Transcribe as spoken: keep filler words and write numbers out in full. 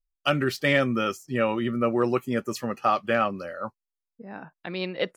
understand this, you know, even though we're looking at this from a top down there. Yeah. I mean, it's